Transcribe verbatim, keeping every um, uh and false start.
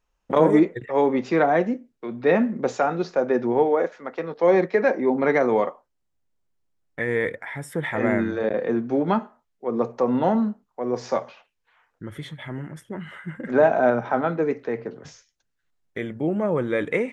هو فهي بي هو بيطير عادي قدام، بس عنده استعداد وهو واقف في مكانه طاير كده يقوم راجع لورا. آه، حاسه ال- الحمام. البومة ولا الطنان ولا الصقر؟ مفيش الحمام اصلا. لا، الحمام ده بيتاكل بس. البومة ولا الايه؟